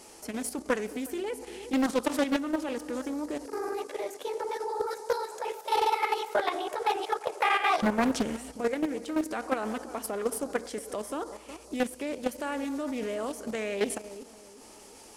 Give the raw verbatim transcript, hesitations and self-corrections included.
situaciones súper difíciles y nosotros ahí viéndonos al espejo así como que, ay, pero es que no me gusto, estoy fea y fulanito me dijo que tal. No manches. Oigan, y de hecho me estoy acordando que pasó algo súper chistoso y es que yo estaba viendo videos de esa